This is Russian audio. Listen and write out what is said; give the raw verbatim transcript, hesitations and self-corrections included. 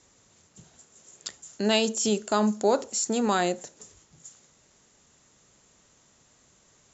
найти компот снимает